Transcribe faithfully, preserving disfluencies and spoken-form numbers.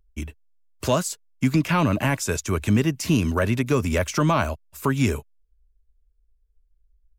Plus, you can count on access to a committed team ready to go the extra mile for you.